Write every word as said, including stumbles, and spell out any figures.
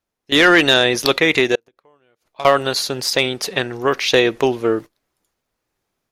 The arena is located at the corner of Arnason Saint and Rochdale Boulevard.